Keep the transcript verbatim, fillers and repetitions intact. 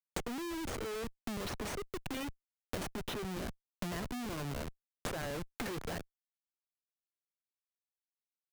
Means is, more specifically, West Virginia, not normal. So, prove that.